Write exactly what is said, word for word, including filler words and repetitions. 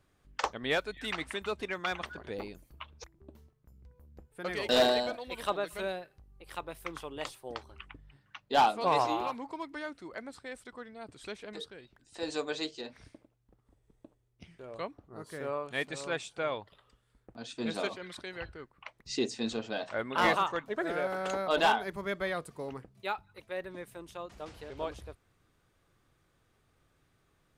Ja, maar je hebt een team. Ik vind dat hij door mij mag tp'en. Oké, okay, ik, uh, ik ben onder ik ga, bij ik, ben... ik ga bij Funzo les volgen. Ja, Van, oh. Bram, hoe kom ik bij jou toe? M S G even de coördinaten. Slash M S G. Funzo, waar zit je? Kom? Oké. Okay. Nee, het is slash tel. Maar is Funzo. Slash M S G werkt ook. Shit, Funzo is weg. Uh, moet ah, ah. Kort... Ik ben niet weg. Uh, oh, daar. Ik probeer bij jou te komen. Ja, ik ben er weer, Funzo. Dank je. Mooi.